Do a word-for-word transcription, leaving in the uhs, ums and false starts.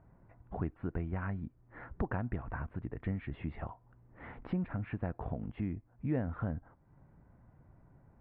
会自卑压抑，不敢表达自己的真实需求，经常是在恐惧、怨恨